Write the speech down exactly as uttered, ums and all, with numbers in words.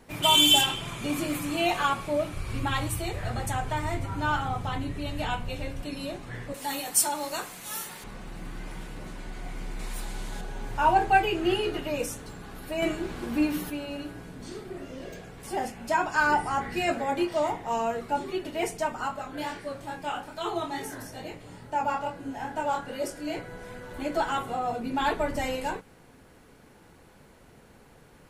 From the disease, ये आपको बीमारी से बचाता है। जितना पानी पिएंगे आपके हेल्थ के लिए उतना ही अच्छा होगा। Our body need rest when we feel, जब आप आपके बॉडी को और कंप्लीट रेस्ट, जब आप अपने आप को थका थका हुआ महसूस करें तब आप तब आप रेस्ट लें, नहीं तो आप बीमार पड़ जाइएगा।